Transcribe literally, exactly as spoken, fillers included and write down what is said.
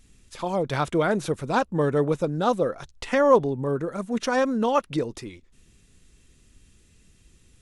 It's hard to have to answer for that murder with another, a terrible murder of which I am not guilty.